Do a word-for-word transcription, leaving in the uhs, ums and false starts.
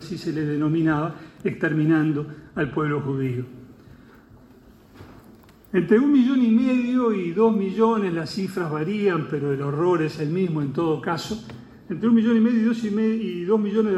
así se le denominaba, exterminando al pueblo judío. Entre un millón y medio y dos millones, las cifras varían, pero el horror es el mismo en todo caso, entre un millón y medio y dos, y dos millones de